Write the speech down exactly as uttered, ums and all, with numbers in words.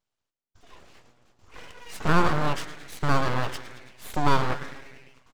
Снова нож, снова нож, снова.